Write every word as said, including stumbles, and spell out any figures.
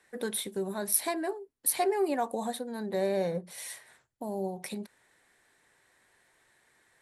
도 지금 한 세 명? 세 명이라고 하셨는데, 어, 괜,